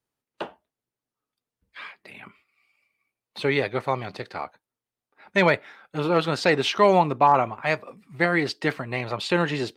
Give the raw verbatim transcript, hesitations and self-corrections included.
God damn. So yeah, go follow me on TikTok. Anyway, as I was going to say, to scroll along the bottom, I have various different names. I'm Stoner Jesus